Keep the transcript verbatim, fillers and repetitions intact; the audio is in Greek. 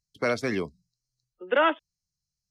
Καλησπέρα, Στέλιο. Δρόσο.